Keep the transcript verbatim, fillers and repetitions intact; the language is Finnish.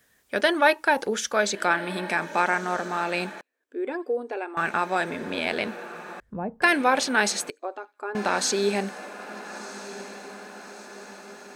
Joten vaikka et uskoisikaan mihinkään paranormaaliin, pyydän kuuntelemaan avoimin mielin. Vaikka en varsinaisesti ota kantaa siihen,